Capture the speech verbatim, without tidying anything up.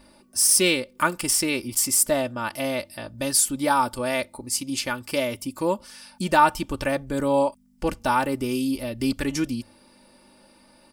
se anche se il sistema è eh, ben studiato, è come si dice anche etico, i dati potrebbero portare dei, eh, dei pregiudizi